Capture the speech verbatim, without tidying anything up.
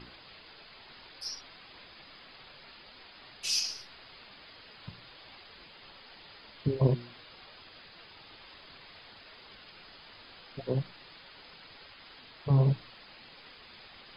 Uhum. Uhum. Uhum.